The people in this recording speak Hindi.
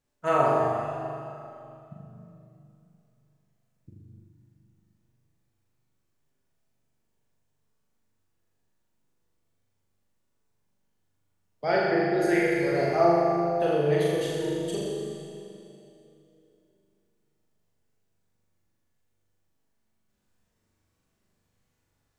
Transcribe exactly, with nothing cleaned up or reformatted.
हाँ। भाई बिल्कुल सही है तुम्हारा। आप चलो नेक्स्ट क्वेश्चन तुम पूछो।